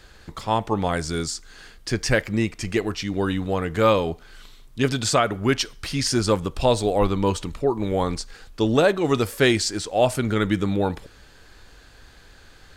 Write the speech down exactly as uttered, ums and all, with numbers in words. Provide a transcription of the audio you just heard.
compromises to technique to get what you where you want to go. You have to decide which pieces of the puzzle are the most important ones. The leg over the face is often going to be the more important.